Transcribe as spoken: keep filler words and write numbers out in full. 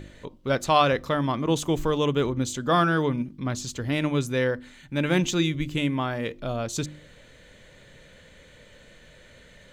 that taught at Claremont Middle School for a little bit with Mister Garner when my sister Hannah was there. And then eventually you became my uh, sister.